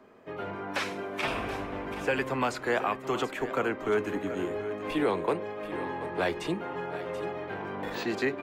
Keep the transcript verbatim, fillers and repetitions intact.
셀리턴 마스크의 압도적 효과를 보여드리기 위해 필요한 건 라이팅, 씨지,